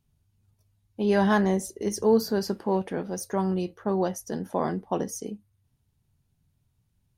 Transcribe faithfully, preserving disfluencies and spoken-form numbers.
Iohannis is also a supporter of a strongly pro-Western foreign policy.